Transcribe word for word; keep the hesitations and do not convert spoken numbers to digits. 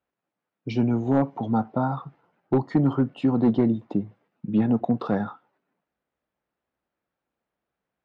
Je ne vois, pour ma part, aucune rupture d'égalité, bien au contraire.